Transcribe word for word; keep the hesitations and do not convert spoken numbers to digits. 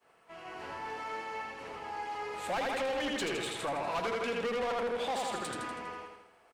five kilometers from Aditya Birla Group Hospital.